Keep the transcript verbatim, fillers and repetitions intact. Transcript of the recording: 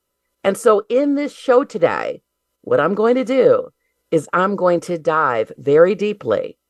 And so in this show today, what I'm going to do is I'm going to dive very deeply